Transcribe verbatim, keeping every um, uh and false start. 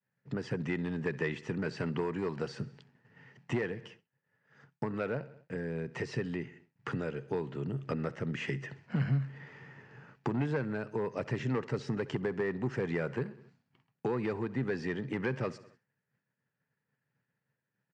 Mesela dinini de değiştirme, sen doğru yoldasın diyerek onlara e, teselli pınarı olduğunu anlatan bir şeydi. Hı hı. Bunun üzerine o ateşin ortasındaki bebeğin bu feryadı o Yahudi vezirin ibret alsın